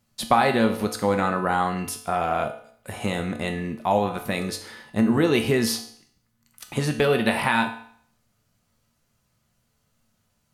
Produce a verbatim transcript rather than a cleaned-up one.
spite of what's going on around uh, him and all of the things, and really his his ability to have